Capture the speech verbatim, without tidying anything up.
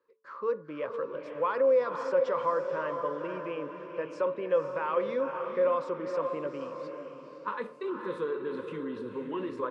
It could be effortless. Why do we have such a hard time believing that something of value could also be something of ease? I think there's a there's a few reasons, but one is like